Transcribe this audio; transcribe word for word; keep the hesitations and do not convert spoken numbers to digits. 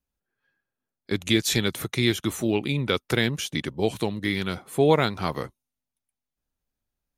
It giet tsjin it ferkearsgefoel yn dat trams dy't de bocht omgeane foarrang hawwe.